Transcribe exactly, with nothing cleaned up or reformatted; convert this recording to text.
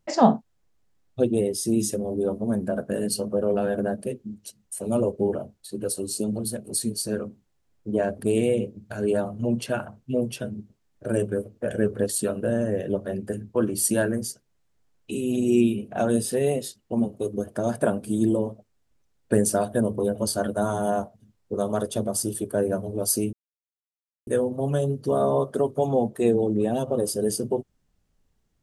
Eso. Oye, sí, se me olvidó comentarte eso, pero la verdad que fue una locura, si te soy cien por ciento sincero, ya que había mucha, mucha repre- represión de los entes policiales y a veces como que tú estabas tranquilo, pensabas que no podía pasar nada, una marcha pacífica, digámoslo así. De un momento a otro como que volvían a aparecer ese